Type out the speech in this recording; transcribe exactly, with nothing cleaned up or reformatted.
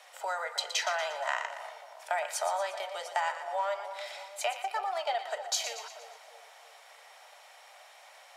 forward to trying that. All right, so all I did was that one. See, I think I'm only going to put two